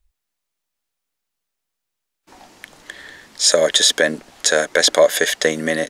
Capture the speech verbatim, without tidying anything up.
So I just spent uh, best part of fifteen minutes